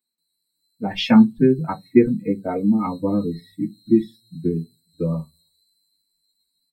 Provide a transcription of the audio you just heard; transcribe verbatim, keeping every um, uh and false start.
La chanteuse affirme également avoir reçu plus de d'or.